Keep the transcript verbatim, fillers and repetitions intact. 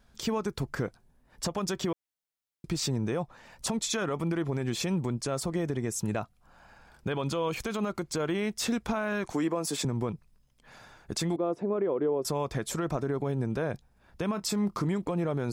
키워드 토크. 첫 번째 키워드 피싱인데요. 청취자 여러분들이 보내주신 문자 소개해드리겠습니다. 네, 먼저 휴대전화 끝자리 칠팔구이 번 쓰시는 분. 친구가 생활이 어려워서 대출을 받으려고 했는데 때마침 금융권이라면서